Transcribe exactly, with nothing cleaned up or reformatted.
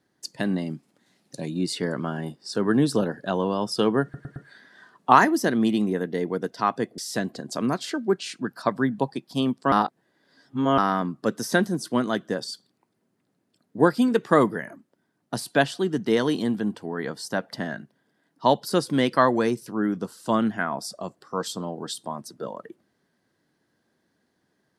It's a pen name that I use here at my Sober newsletter, LOL Sober. I was at a meeting the other day where the topic was sentence. I'm not sure which recovery book it came from, um, but the sentence went like this. Working the program, especially the daily inventory of Step ten, helps us make our way through the funhouse of personal responsibility.